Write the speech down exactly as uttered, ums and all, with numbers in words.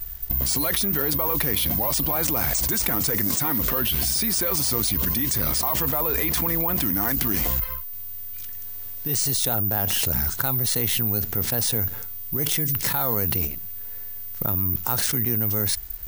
Selection varies by location while supplies last. Discount taken at the time of purchase. See sales associate for details. Offer valid eight twenty-one through nine three. This is John Batchelor. Conversation with Professor Richard Carradine from Oxford University.